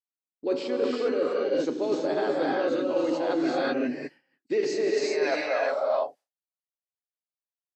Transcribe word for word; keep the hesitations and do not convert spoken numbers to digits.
What shoulda, coulda is supposed to happen doesn't always happen. This is the N F L.